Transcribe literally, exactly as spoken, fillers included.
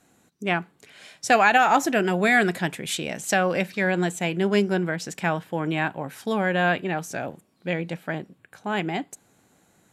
Yeah. So I don't, also don't know where in the country she is. So if you're in, let's say, New England versus California or Florida, you know, so very different climate.